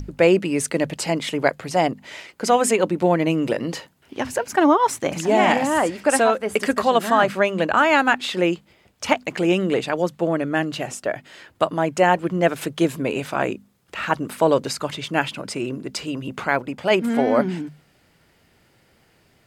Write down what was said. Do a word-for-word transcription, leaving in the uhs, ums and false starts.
the baby is going to potentially represent? Because obviously it'll be born in England. Yeah, I was going to ask this. Yes. Yeah, yeah, you've got to so have this. It could qualify now. For England. I am actually technically English. I was born in Manchester, but my dad would never forgive me if I hadn't followed the Scottish national team, the team he proudly played mm. for.